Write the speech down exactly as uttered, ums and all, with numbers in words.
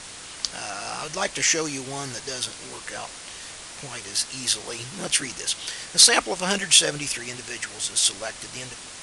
Uh, I'd like to show you one that doesn't work out quite as easily. Let's read this. A sample of one hundred seventy-three individuals is selected. The